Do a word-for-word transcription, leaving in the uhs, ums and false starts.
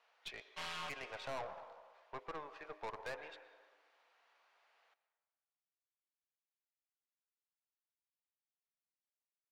Sí, Killing a Sound fue producido por Dennis